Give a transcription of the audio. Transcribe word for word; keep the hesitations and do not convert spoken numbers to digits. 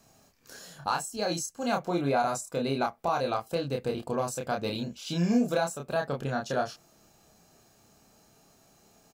Asia îi spune apoi lui Aras că Leila pare la fel de periculoasă ca Derin și nu vrea să treacă prin același